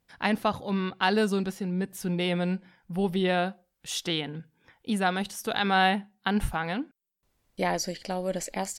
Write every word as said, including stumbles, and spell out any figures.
Einfach um alle so ein bisschen mitzunehmen, wo wir stehen. Isa, möchtest du einmal anfangen? Ja, also ich glaube, das Erste,